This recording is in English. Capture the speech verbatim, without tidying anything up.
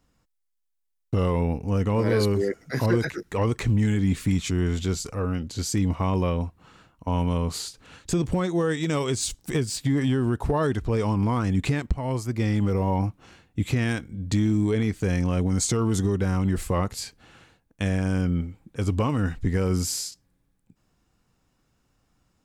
So like all the all the all the community features just aren't just seem hollow, almost to the point where you know it's it's you're required to play online. You can't pause the game at all. You can't do anything. Like when the servers go down, you're fucked, and it's a bummer because